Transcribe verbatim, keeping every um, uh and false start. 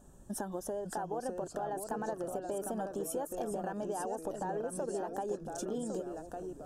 En San José del Cabo reportó a las cámaras de C P S Noticias el derrame de agua potable sobre la calle Pichilingue.